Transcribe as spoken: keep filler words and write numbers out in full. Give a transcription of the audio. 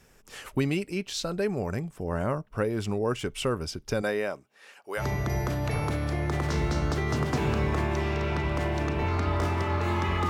We meet each Sunday morning for our praise and worship service at ten a.m. We are